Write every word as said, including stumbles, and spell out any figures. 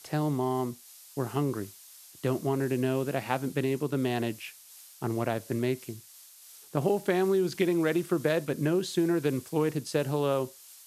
Tell Mom we're hungry. Don't want her to know that I haven't been able to manage on what I've been making. The whole family was getting ready for bed, but no sooner than Floyd had said hello,